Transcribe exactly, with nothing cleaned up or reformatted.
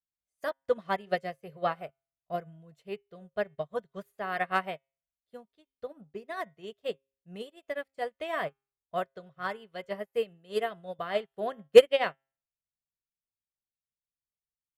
सब तुम्हारी वजह से हुआ है और मुझे तुम पर बहुत गुस्सा आ रहा है, क्योंकि तुम बिना देखे मेरी तरफ चलते आए और तुम्हारी वजह से मेरा मोबाइल फोन गिर गया।